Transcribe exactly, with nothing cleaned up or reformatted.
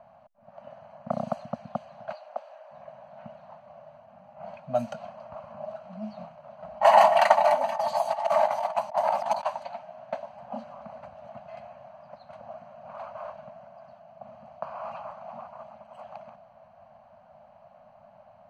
ಬಂತು.